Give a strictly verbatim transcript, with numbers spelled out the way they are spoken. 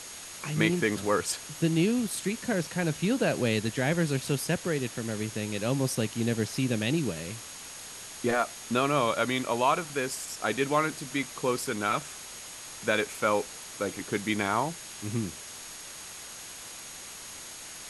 I make mean, things worse. The new streetcars kind of feel that way. The drivers are so separated from everything, it almost like you never see them anyway. Yeah, no, no. I mean, a lot of this, I did want it to be close enough that it felt like it could be now. Mm-hmm.